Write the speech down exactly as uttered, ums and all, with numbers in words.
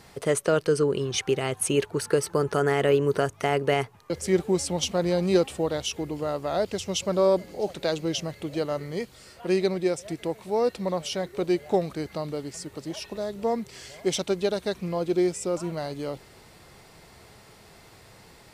hez tartozó Inspirált Cirkuszközpont tanárai mutatták be. A cirkusz most már ilyen nyílt forráskódúvá vált, és most már az oktatásban is meg tud jelenni. Régen ugye ez titok volt, manapság pedig konkrétan bevisszük az iskolákban, és hát a gyerekek nagy része az imádja